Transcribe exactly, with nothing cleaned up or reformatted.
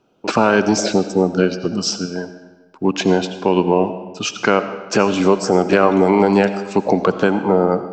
Това е единствената надежда да се получи нещо по-добро. Също така цял живот се надявам на, на някаква компетентна